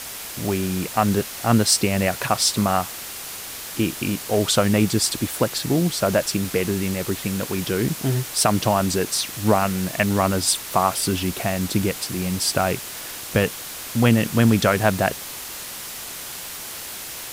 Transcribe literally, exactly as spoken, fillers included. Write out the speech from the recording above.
we under, understand our customer. It, it also needs us to be flexible, so that's embedded in everything that we do. Mm-hmm. Sometimes it's run and run as fast as you can to get to the end state. But when it when we don't have that